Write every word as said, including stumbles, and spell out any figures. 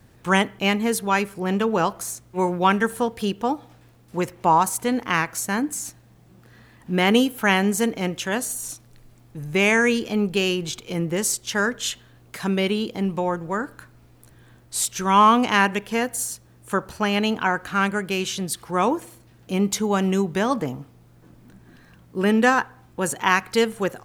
Brent and his wife, Linda Wilkes, were wonderful people with Boston accents, many friends and interests, very engaged in this church committee and board work, strong advocates for planning our congregation's growth into a new building. Linda was active with